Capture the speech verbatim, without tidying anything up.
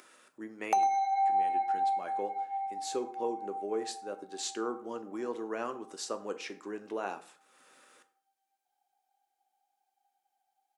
"Remain," commanded Prince Michael, in so potent a voice that the disturbed one wheeled around with a somewhat chagrined laugh.